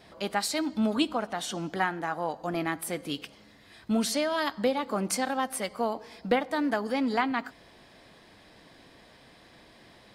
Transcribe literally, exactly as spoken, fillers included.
Eta zen mugikortasun plan dago honen atzetik. Museoa bera kontserbatzeko bertan dauden lanak